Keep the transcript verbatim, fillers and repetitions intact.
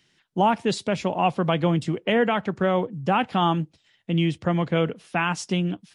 Lock this special offer by going to air doctor pro dot com and use promo code fasting